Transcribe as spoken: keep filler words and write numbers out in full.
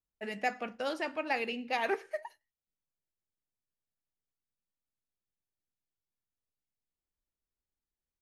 La neta, por todo sea por la green card.